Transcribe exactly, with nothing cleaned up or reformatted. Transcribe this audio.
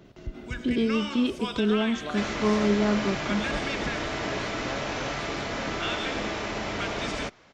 Переведи итальянское слово яблоко.